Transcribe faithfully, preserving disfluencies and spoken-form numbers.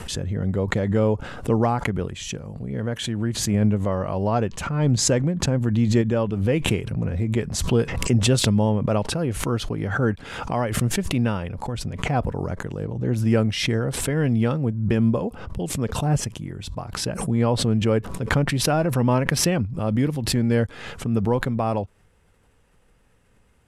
Said here on Go Cat Go, the Rockabilly Show. We have actually reached the end of our allotted time segment. Time for D J Del to vacate. I'm going to get and split in just a moment, but I'll tell you first what you heard. All right, from fifty-nine, of course, on the Capitol record label, there's The Young Sheriff, Farron Young with Bimbo, pulled from the Classic Years box set. We also enjoyed The Countryside of Harmonica Sam. A beautiful tune there from the Broken Bottle